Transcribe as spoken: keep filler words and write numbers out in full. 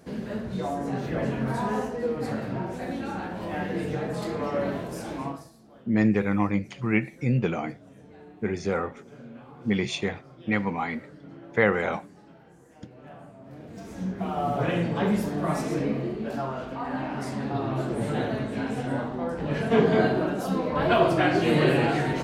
Men that are not included in the line: the reserve, militia, never mind, farewell. Uh, I used to prosecute the hell out of them. Uh, that was actually what it is.